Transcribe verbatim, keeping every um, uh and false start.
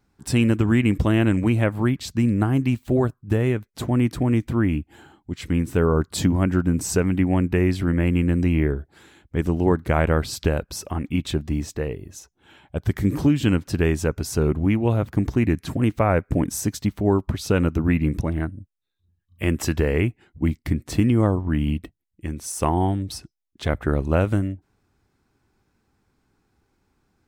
of the reading plan, and we have reached the ninety-fourth day of twenty twenty-three, which means there are two hundred seventy-one days remaining in the year. May the Lord guide our steps on each of these days. At the conclusion of today's episode, we will have completed twenty-five point six four percent of the reading plan. And today, we continue our read in Psalms chapter eleven.